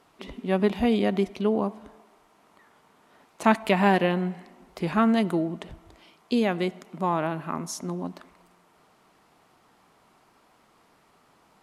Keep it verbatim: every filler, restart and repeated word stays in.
Jag vill höja ditt lov. Tacka Herren, ty han är god. Evigt varar hans nåd.